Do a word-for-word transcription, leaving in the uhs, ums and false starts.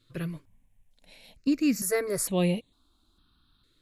Idi iz zemlje svoje